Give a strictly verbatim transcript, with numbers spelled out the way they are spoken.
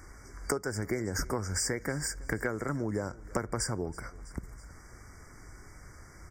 Totes aquelles coses seques que cal remullar per passar boca.